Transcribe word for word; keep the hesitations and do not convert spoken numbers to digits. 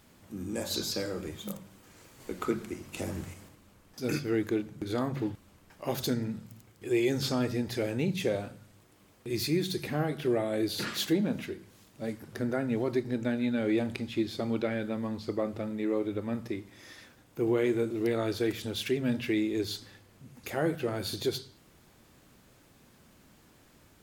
necessarily so. It could be, can be. That's a very good example. Often the insight into anicca is used to characterize stream entry. Like Kandanya, what did Kandanya know? Yankinchi samudaya dhammang sabantang nirodha dhamanti. The way that the realization of stream entry is characterized as just